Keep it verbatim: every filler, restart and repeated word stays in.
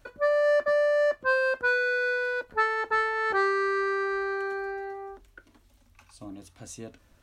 So, und jetzt passiert